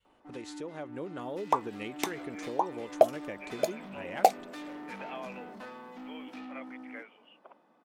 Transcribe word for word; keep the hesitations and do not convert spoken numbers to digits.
But they still have no knowledge of the nature and control of ultronic activity? I asked.